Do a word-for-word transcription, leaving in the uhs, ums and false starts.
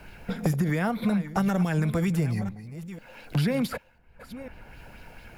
с девиантным анормальным поведением. Джеймс